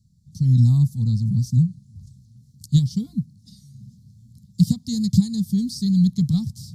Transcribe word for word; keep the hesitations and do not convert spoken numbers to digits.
Pray Love oder sowas, ne? Ja, schön. Ich habe dir eine kleine Filmszene mitgebracht.